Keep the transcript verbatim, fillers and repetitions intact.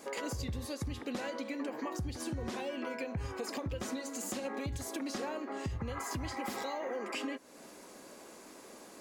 Christi, du sollst mich beleidigen, doch machst mich zu einem Heiligen. Was kommt als nächstes, Herr? Betest du mich an? Nennst du mich eine Frau und knickst